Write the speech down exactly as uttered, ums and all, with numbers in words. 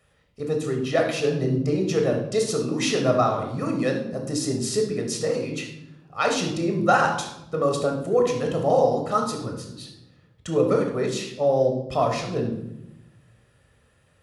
If its rejection endangered a dissolution of our union at this incipient stage, I should deem that the most unfortunate of all consequences, to avert which all partial and